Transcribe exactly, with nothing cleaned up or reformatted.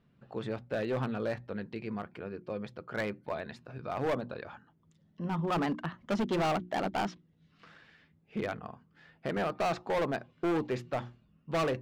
Asiakkuusjohtaja Johanna Lehtonen digimarkkinointitoimisto Grapevineista. Hyvää huomenta, Johanna. No huomenta. Tosi kiva olla täällä taas. Hienoa. Hei, meillä on taas kolme uutista valittu